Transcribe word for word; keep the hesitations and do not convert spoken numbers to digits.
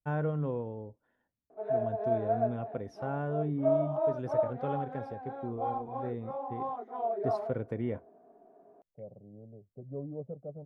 lo, lo mantuvieron apresado y pues le sacaron toda la mercancía que pudo de, de, de su ferretería. Terrible. Pues yo vivo cerca de